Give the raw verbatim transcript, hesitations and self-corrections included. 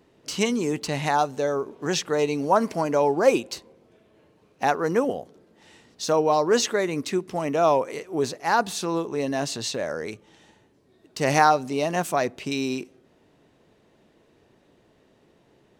continue to have their risk rating one point oh rate at renewal. So while risk rating two point oh, it was absolutely necessary to have the N F I P